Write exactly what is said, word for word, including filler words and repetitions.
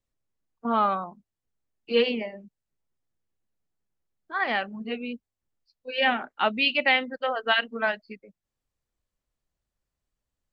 हाँ, यही है। हाँ यार, मुझे भी सुइयां अभी के टाइम से तो हजार गुना अच्छी थी।